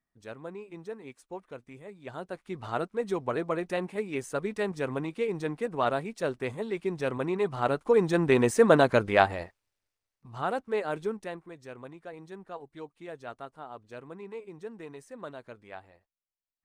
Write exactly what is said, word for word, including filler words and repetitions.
Germany engine export करती है, यहाँ तक कि भारत में जो बड़े बड़े टैंक है ये सभी टैंक जर्मनी के इंजन के द्वारा ही चलते हैं, लेकिन जर्मनी ने भारत को इंजन देने से मना कर दिया है। भारत में अर्जुन टैंक में जर्मनी का इंजन का उपयोग किया जाता था, अब जर्मनी ने इंजन देने से मना कर दिया है।